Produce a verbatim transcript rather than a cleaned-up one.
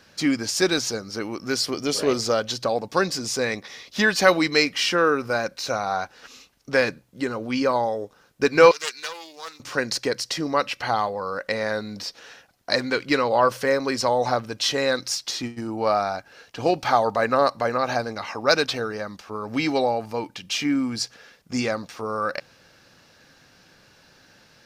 to the citizens. It, this this right. was uh, just all the princes saying, "Here's how we make sure that uh, that you know we all that no that no one prince gets too much power, and and that you know our families all have the chance to uh, to hold power by not by not having a hereditary emperor. We will all vote to choose the emperor."